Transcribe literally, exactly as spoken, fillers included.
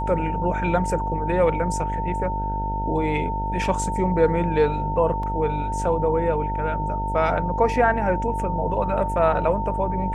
اكتر للروح اللمسه الكوميديه واللمسه الخفيفه، وشخص فيهم بيميل للدارك والسوداويه والكلام ده. فالنقاش يعني هيطول في الموضوع ده، فلو انت فاضي ممكن